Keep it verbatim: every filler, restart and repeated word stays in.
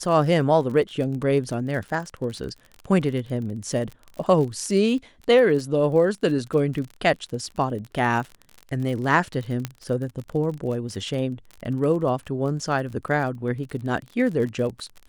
saw him, all the rich young braves on their fast horses pointed at him and said, "Oh, see, there is the horse that is going to catch the spotted calf." And they laughed at him so that the poor boy was ashamed and rode off to one side of the crowd where he could not hear their jokes